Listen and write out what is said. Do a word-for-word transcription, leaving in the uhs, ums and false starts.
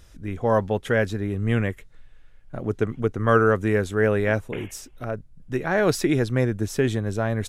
the horrible tragedy in Munich uh, with the with the murder of the Israeli athletes. Uh, the I O C has made a decision, as I understand